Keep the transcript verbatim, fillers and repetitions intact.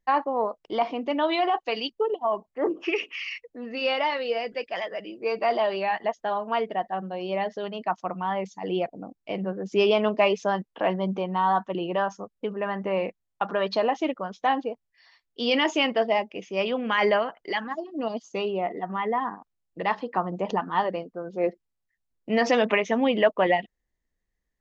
Ah, como la gente no vio la película o qué? Sí, era evidente que a la Cenicienta la había, la estaban maltratando y era su única forma de salir, ¿no? Entonces, sí, ella nunca hizo realmente nada peligroso, simplemente aprovechar las circunstancias. Y yo no siento, o sea, que si hay un malo, la mala no es ella, la mala gráficamente es la madre, entonces, no sé, me pareció muy loco la...